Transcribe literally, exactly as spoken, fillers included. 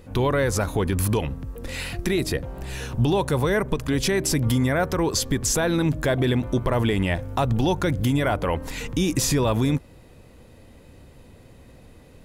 которая заходит в дом. Третье. Блок АВР подключается к генератору специальным кабелем управления от блока к генератору и силовым